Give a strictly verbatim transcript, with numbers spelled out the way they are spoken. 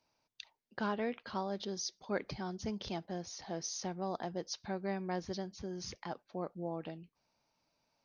Goddard College's Port Townsend campus hosts several of its program residences at Fort Worden.